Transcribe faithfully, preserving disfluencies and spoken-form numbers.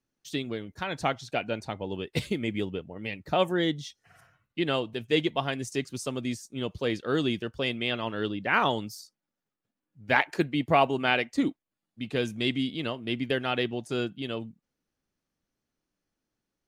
interesting when we kind of talked, just got done talking about a little bit, maybe a little bit more man coverage. You know, if they get behind the sticks with some of these, you know, plays early, they're playing man on early downs. That could be problematic too, because maybe, you know, maybe they're not able to, you know,